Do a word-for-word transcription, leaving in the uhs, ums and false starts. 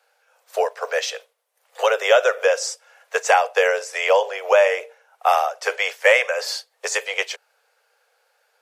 for permission. One of the other myths that's out there is the only way uh, to be famous is if you get your